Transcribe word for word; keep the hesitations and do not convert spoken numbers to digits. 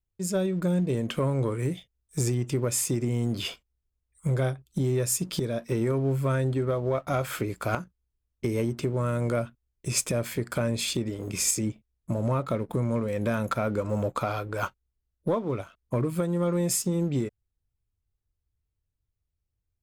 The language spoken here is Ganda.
za Uganda entongole ziyitibwa siringi nga ye yasikira ey'obuvanjuba bwa Africa eyayitibwanga East African Shillings mu mwaka lukumi mu lwenda nkaaga mu mukaaga. Wabula oluvannyuma lw'ensimbi